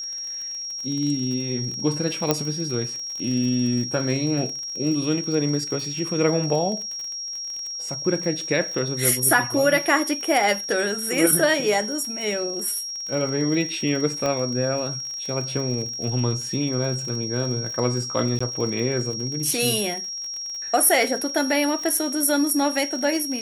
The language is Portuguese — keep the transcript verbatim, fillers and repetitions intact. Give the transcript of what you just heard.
E gostaria de falar sobre esses dois. E também um, um dos únicos animes que eu assisti foi Dragon Ball, Sakura Card Captors, eu vi alguns Sakura episódios. Card Captors, isso aí, é dos meus. Era bem bonitinha, eu gostava dela. Tinha- Ela tinha um, um romancinho, né? Se não me engano, aquelas escolinhas japonesas, bem bonitinho. Tinha. Ou seja, tu também é uma pessoa dos anos noventa, dois mil.